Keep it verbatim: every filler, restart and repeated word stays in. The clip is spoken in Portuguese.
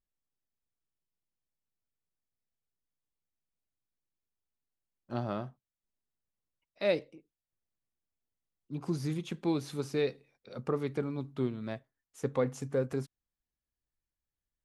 Aham. É, inclusive, tipo, se você, aproveitando no turno, né? Você pode se teletransportar